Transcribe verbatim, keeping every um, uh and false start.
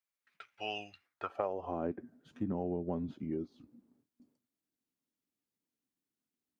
To pull the fell hide, skin over one's ears.